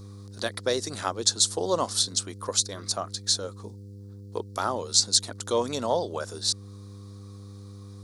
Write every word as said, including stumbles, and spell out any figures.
The deck bathing habit has fallen off since we crossed the Antarctic Circle, but Bowers has kept going in all weathers.